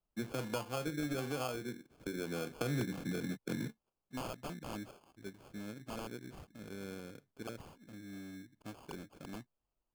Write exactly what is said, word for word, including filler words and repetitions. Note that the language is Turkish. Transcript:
Müsebbahları da yazı ayrı seviyorlar. Sen ne düşünüyorsun? Ben de aynı şekilde düşünüyorum. Sadece biraz göstereyim sana.